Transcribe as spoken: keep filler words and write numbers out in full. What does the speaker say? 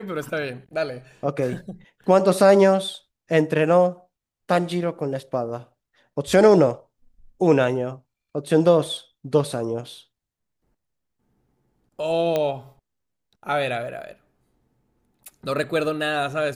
pero está bien, dale. Ok. ¿Cuántos años entrenó Tanjiro con la espada? Opción uno, un año. Opción dos, dos años. Oh, a ver, a ver, a ver. No recuerdo nada, ¿sabes?